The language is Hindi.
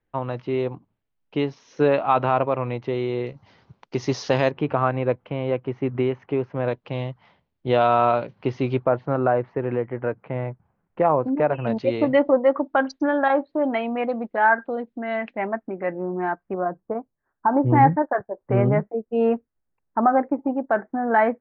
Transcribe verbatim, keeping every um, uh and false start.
होना चाहिए, किस आधार पर होनी चाहिए, किसी शहर की कहानी रखें या किसी देश के उसमें रखें, या किसी की पर्सनल लाइफ से रिलेटेड रखें, क्या हो क्या रखना नहीं देखो चाहिए? देखो देखो, पर्सनल लाइफ से नहीं, मेरे विचार तो इसमें सहमत नहीं कर रही हूँ मैं आपकी बात से। हम इसमें हम्म। ऐसा कर सकते हैं हम्म। जैसे कि हम अगर किसी की पर्सनल लाइफ